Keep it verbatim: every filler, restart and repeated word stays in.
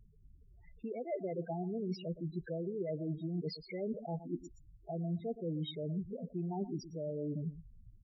He added that the government is strategically leveraging the strength of its financial position to optimize its borrowing.